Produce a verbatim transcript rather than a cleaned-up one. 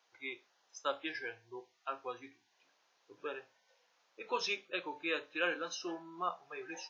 che sta piacendo a quasi tutti, va bene? E così ecco che a tirare la somma, o meglio le